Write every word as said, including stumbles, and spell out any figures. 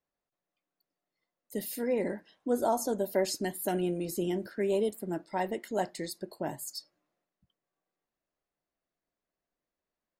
The Freer was also the first Smithsonian museum created from a private collector's bequest.